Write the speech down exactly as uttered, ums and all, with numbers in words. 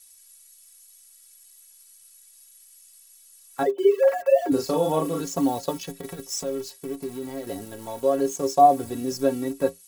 أكيد، بس هو برضه لسه ما وصلش فكرة السايبر سيكيورتي دي نهائي، لأن الموضوع لسه صعب بالنسبة إن أنت